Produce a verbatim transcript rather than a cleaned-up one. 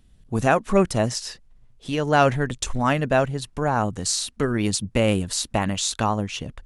Without protest, he allowed her to twine about his brow the spurious bay of Spanish scholarship.